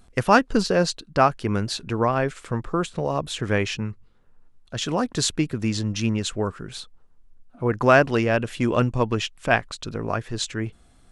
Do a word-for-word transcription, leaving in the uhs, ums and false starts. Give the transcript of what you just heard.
If I possessed documents derived from personal observation, I should like to speak of these ingenious workers. I would gladly add a few unpublished facts to their life history.